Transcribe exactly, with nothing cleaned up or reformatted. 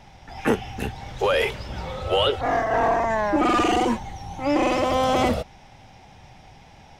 Wait, what?